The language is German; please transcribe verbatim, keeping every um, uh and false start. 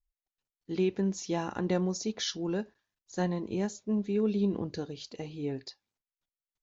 Lebensjahr an der Musikschule seinen ersten Violinunterricht erhielt.